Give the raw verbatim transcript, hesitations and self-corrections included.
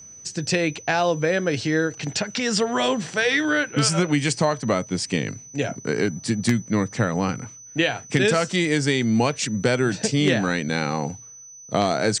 to take Alabama here. Kentucky is a road favorite. This uh, is that we just talked about this game. Yeah, uh, Duke, North Carolina. Yeah, Kentucky this, is a much better team yeah. right now. Uh, as